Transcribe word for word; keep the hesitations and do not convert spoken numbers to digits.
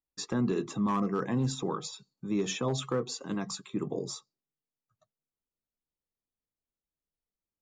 extended to monitor any source via shell scripts and executables.